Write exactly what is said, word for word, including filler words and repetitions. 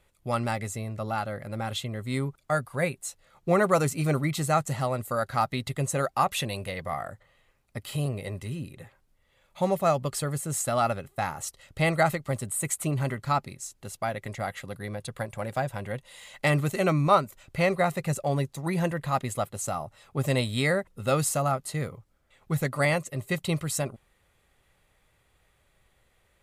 One Magazine, The Ladder, and the Mattachine Review are great. Warner Brothers even reaches out to Helen for a copy to consider optioning Gay Bar. A king indeed. Homophile book services sell out of it fast. Pangraphic printed sixteen hundred copies, despite a contractual agreement to print twenty-five hundred, and within a month, Pangraphic has only three hundred copies left to sell. Within a year, those sell out too. With a grant and fifteen percent